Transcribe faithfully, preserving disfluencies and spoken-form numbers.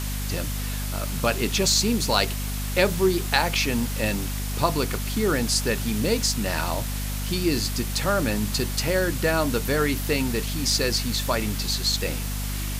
him. Uh, but it just seems like every action and public appearance that he makes now, he is determined to tear down the very thing that he says he's fighting to sustain.